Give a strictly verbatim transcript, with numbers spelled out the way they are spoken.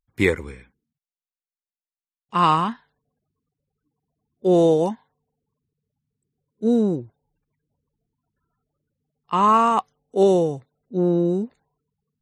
Первое. А, О, У. А, О, У.